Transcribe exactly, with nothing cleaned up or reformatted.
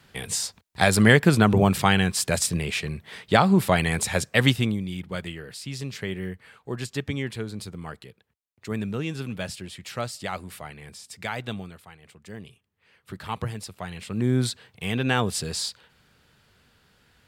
As America's number one finance destination, Yahoo Finance has everything you need, whether you're a seasoned trader or just dipping your toes into the market. Join the millions of investors who trust Yahoo Finance to guide them on their financial journey. For comprehensive financial news and analysis,